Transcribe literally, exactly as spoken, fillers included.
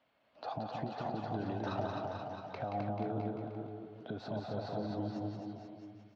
trente-huit route de l'Étrard, quarante-deux, deux cent soixante-dix,